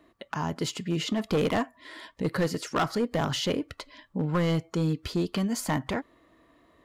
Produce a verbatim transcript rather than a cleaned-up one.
uh, distribution of data because it's roughly bell-shaped with the peak in the center.